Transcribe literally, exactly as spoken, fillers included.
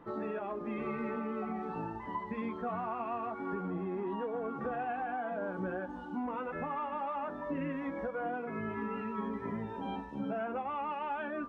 se audis dicasti mio zeme, man pacti quel mi,